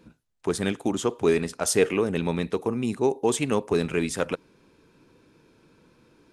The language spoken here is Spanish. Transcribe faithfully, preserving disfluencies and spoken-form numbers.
pues en el curso pueden es- hacerlo en el momento conmigo o si no, pueden revisar